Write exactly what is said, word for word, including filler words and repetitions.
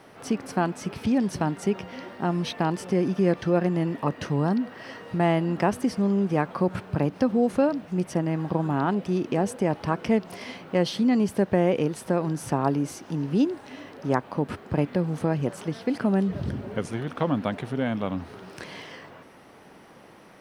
zwanzig vierundzwanzig am Stand der I G Autorinnen Autoren. Mein Gast ist nun Jakob Bretterhofer mit seinem Roman Die erste Attacke. Erschienen ist er bei Elster und Salis in Wien. Jakob Bretterhofer, herzlich willkommen. Herzlich willkommen, danke für die Einladung.